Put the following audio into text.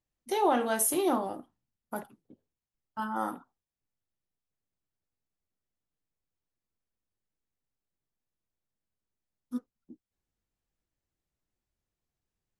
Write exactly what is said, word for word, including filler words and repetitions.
¿Té o algo así o...? Ah,